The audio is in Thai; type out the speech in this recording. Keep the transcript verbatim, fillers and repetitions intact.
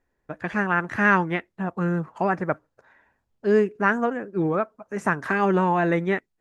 ข้างๆร้านข้าวเงี้ยแบบเออเขาอาจจะแบบเออล้างรถอยู่แล้วไปสั่งข้าวรออะไรเงี้ย